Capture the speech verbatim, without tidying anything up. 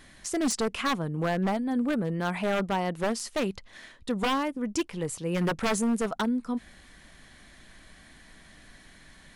sinister cavern where men and women are held by adverse fate to writhe ridiculously in the presence of uncom-